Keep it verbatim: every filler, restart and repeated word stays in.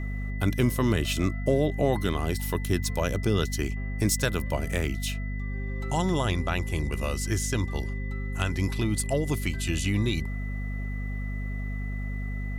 and information all organized for kids by ability instead of by age. Online banking with us is simple and includes all the features you need.